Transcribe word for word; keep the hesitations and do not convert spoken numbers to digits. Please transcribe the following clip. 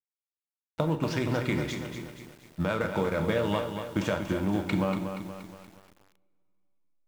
Talutushihna kiristyi. Mäyräkoira Bella pysähtyi nuuhkimaan.